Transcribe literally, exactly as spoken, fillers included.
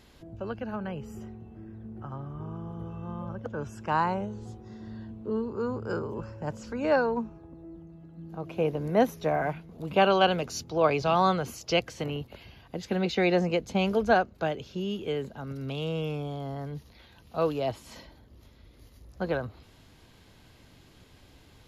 But look at how nice. Oh, look at those skies. Ooh, ooh, ooh. That's for you. Okay, the mister, we got to let him explore. He's all on the sticks, and he, I just got to make sure he doesn't get tangled up, but he is a man. Oh, yes. Look at him.